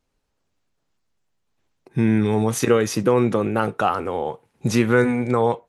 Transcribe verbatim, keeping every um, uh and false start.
うん、面白いし、どんどんなんかあの、自分の